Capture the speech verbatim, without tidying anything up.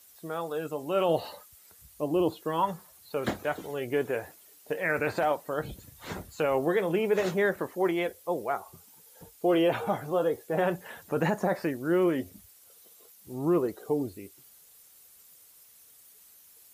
Smell is a little, a little strong, so it's definitely good to, to air this out first. So we're gonna leave it in here for forty-eight, oh wow, forty-eight hours, let it expand, but that's actually really, really cozy.